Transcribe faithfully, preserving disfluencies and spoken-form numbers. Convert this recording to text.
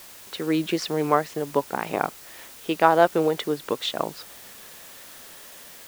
to read you some remarks in a book I have. He got up and went to his bookshelves.